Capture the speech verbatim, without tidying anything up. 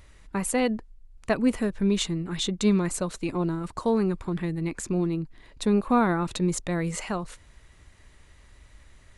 I said that with her permission I should do myself the honour of calling upon her the next morning to inquire after Miss Berry's health.